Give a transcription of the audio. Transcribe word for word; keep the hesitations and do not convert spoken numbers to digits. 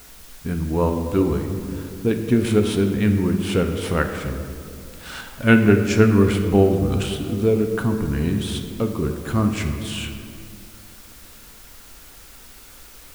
in well-doing that gives us an inward satisfaction, and a generous boldness that accompanies a good conscience.